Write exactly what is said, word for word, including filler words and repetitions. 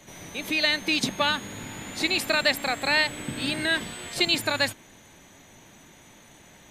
In fila e anticipa, sinistra, destra tre, in, sinistra, destra.